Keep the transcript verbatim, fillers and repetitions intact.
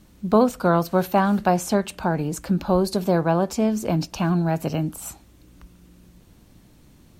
Both girls were found by search parties composed of their relatives and town residents.